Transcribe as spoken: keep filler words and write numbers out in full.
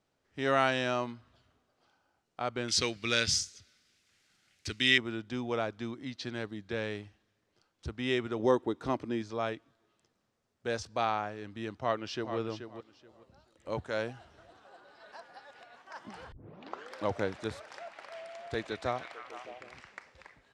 here I am. I've been so blessed to be able to do what I do each and every day, to be able to work with companies like Best Buy and be in partnership, partnership with them. With okay. Okay, just take the top.